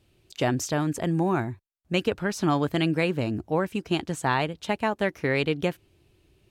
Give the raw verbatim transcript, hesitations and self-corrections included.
gemstones, and more. Make it personal with an engraving, or if you can't decide, check out their curated gift